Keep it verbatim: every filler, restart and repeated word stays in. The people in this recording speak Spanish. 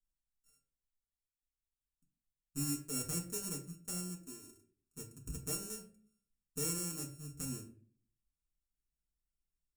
Y por ejemplo, aquí está lo que, lo que propone, pero no está bien.